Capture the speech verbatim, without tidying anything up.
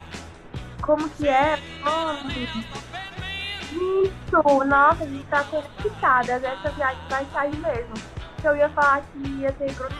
Como que é? Isso, nossa, a gente tá sendo excitada. Essa viagem vai sair mesmo. Eu ia falar que ia ter grosso